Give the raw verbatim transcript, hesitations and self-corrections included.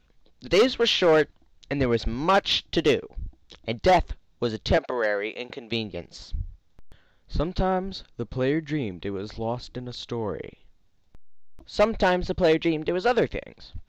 The days were short, and there was much to do, and death was a temporary inconvenience. Sometimes the player dreamed it was lost in a story. Sometimes the player dreamed it was other things.